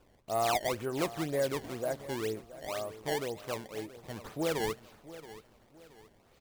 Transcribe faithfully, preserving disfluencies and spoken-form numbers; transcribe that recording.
Uh, as you're looking there, this is actually a uh, photo from a from Twitter.